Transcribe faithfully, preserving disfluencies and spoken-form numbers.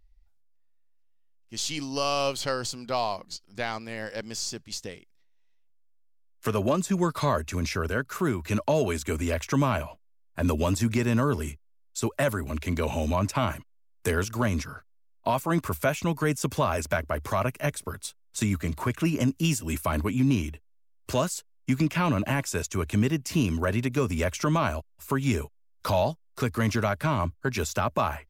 because she loves her some dogs down there at Mississippi State. For the ones who work hard to ensure their crew can always go the extra mile, and the ones who get in early so everyone can go home on time, there's Grainger, offering professional-grade supplies backed by product experts so you can quickly and easily find what you need. Plus, you can count on access to a committed team ready to go the extra mile for you. Call, click Grainger dot com, or just stop by.